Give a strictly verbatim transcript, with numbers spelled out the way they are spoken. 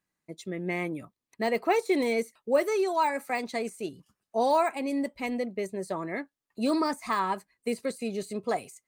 management manual. Now, the question is, whether you are a franchisee or an independent business owner, you must have these procedures in place.